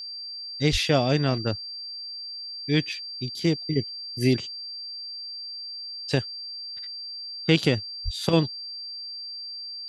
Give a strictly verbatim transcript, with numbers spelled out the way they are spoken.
Eşya aynı anda. Üç, iki, bir. Zil. Tüh. Peki. Son